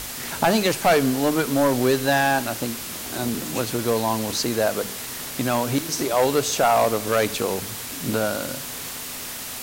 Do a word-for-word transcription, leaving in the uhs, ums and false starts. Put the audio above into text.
I think there's probably a little bit more with that, and I think and as we go along we'll see that. But, you know, he's the oldest child of Rachel. The